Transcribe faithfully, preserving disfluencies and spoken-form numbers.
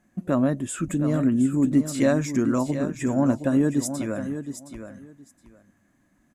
permet de soutenir le niveau d'étiage de l'orbe durant la période estivale.